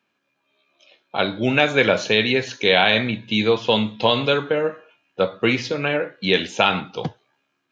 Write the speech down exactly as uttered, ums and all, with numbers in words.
Algunas de las series que ha emitido son Thunderbird, The Prisoner y El Santo.